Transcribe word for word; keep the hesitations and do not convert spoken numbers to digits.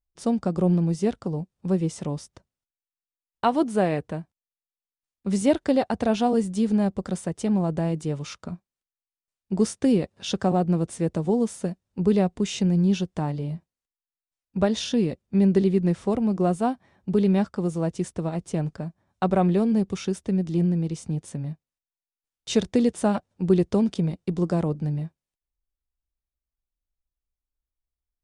Цом к огромному зеркалу во весь рост. А вот за это. В зеркале отражалась дивная по красоте молодая девушка. Густые, шоколадного цвета волосы были опущены ниже талии. Большие, миндалевидной формы глаза были мягкого золотистого оттенка, обрамленные пушистыми длинными ресницами. Черты лица были тонкими и благородными.